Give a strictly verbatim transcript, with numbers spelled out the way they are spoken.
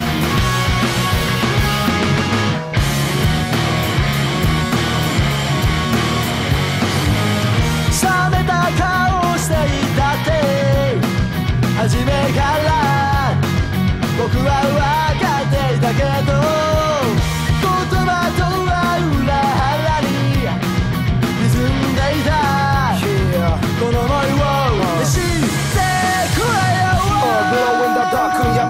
初めから僕は分かっていたけど、言葉とは裏腹に沈んでいた、yeah. この想いを知ってくれよ。 Glow in the dark 闇